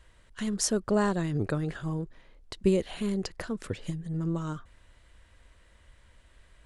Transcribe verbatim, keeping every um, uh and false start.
I am so glad I am going home, to be at hand to comfort him and mamma.